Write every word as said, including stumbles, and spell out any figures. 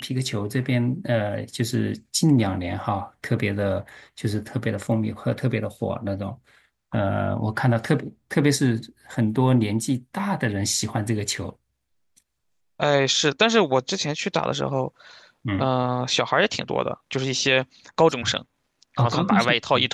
皮克球这边呃，就是近两年哈，特别的，就是特别的风靡和特别的火那种。呃，我看到特别特别是很多年纪大的人喜欢这个球。哎，是，但是我之前去打的时候，嗯，嗯、小孩儿也挺多的，就是一些高中生，然哦，后他们把高中生，外一套一